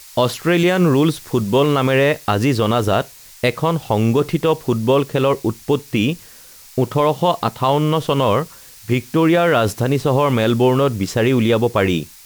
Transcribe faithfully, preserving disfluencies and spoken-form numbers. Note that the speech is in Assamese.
অষ্ট্ৰেলিয়ান ৰুলছ ফুটবল নামেৰে আজি জনাজাত এখন সংগঠিত ফুটবল খেলৰ উৎপত্তি ওঠৰশ আঠাৱন্ন চনৰ ভিক্টোৰিয়াৰ ৰাজধানী চহৰ মেলবৰ্ণত বিচাৰি উলিয়াব পাৰি।